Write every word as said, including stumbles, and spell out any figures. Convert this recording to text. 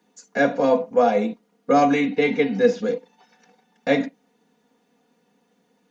f of y, probably take it this way. X,